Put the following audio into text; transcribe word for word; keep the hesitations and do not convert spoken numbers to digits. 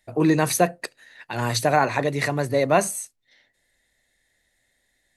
قول لنفسك انا هشتغل على الحاجه دي خمس دقايق بس.